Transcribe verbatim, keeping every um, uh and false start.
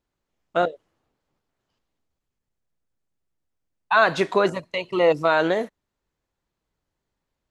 Ah, ah, de coisa que tem que levar, né?